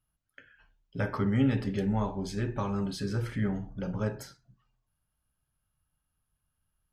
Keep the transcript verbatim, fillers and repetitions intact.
La commune est également arrosée par l'un de ses affluents, la Brette.